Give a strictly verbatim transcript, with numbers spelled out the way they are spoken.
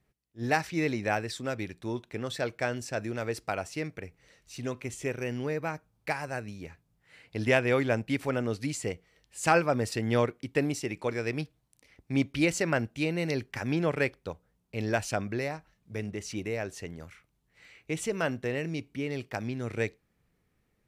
La fidelidad es una virtud que no se alcanza de una vez para siempre, sino que se renueva cada día. El día de hoy la antífona nos dice: Sálvame, Señor, y ten misericordia de mí. Mi pie se mantiene en el camino recto. En la asamblea bendeciré al Señor. Ese mantener mi pie en el camino recto